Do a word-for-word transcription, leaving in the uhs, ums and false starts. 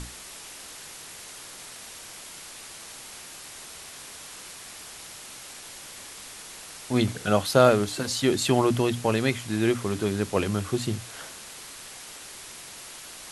Oui, alors ça, euh, ça si, si on l'autorise pour les mecs, je suis désolé, il faut l'autoriser pour les meufs aussi.